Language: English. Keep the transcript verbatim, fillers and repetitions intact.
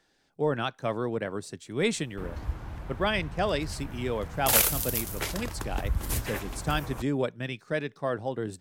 or not cover whatever situation you're in. But Brian Kelly, C E O of travel company The Points Guy, says it's time to do what many credit card holders